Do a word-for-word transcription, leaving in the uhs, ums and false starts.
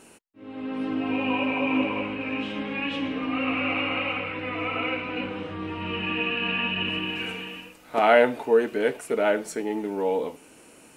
Hi, I'm Corey Bix, and I'm singing the role of